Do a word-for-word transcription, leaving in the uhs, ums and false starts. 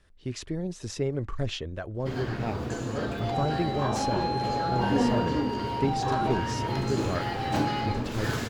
He experienced the same impression that one would have of finding oneself all of a sudden face to face in the dark with a tiger.